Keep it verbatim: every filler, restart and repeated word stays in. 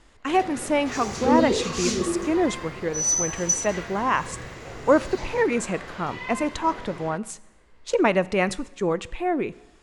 I have been saying how glad I should be if the Skinners were here this winter instead of last, or if the Perrys had come, as I talked of once. She might have danced with George Perry,